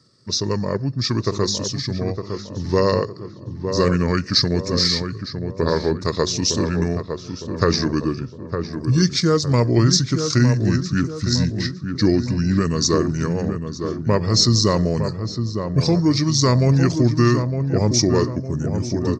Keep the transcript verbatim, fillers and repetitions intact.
مثلا مربوط میشه به تخصص شما و زمینه‌هایی که شما توش به هر حال تخصص دارین و تجربه دارین. یکی از مباحثی که خیلی توی فیزیک جادویی به نظر میاد مبحث زمانه. میخوام راجع به زمان یه خورده با هم صحبت بکنیم، یه خورده